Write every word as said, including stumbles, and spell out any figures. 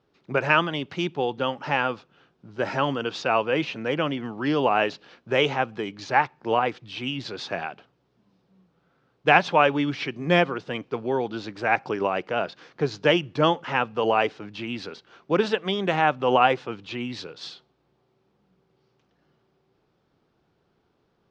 But how many people don't have the helmet of salvation? They don't even realize they have the exact life Jesus had. That's why we should never think the world is exactly like us, because they don't have the life of Jesus. What does it mean to have the life of Jesus?